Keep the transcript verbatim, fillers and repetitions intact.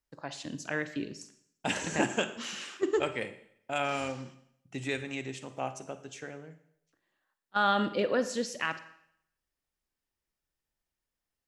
the questions. I refuse. Okay. Okay. Um, did you have any additional thoughts about the trailer? Um, it was just ab-